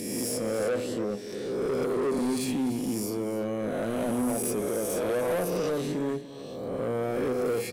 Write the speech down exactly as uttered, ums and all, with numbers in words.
архивы из анимации.